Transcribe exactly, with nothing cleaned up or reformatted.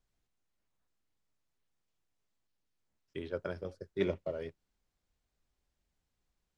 Sí, ya tenés dos estilos para ir.